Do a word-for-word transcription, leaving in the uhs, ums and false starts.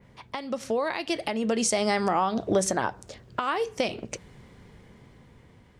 And before I get anybody saying I'm wrong, listen up. I think